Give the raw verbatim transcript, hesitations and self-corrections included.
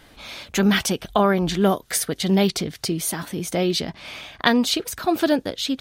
dramatic orange locks, which are native to Southeast Asia. And she was confident that she'd